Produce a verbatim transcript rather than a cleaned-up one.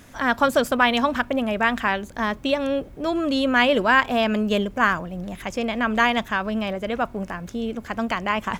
ความสะดวกสบายในห้องพักเป็นยังไงบ้างคะเตียงนุ่มดีไหมหรือว่าแอร์มันเย็นหรือเปล่าอะไรอย่างเงี้ยค่ะช่วยแนะนำได้นะคะว่ายังไงเราจะได้ปรับปรุงตามที่ลูกค้าต้องการได้ค่ะ